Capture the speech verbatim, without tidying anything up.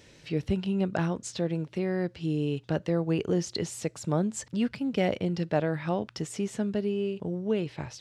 If you're thinking about starting therapy, but their wait list is six months, you can get into BetterHelp to see somebody way faster.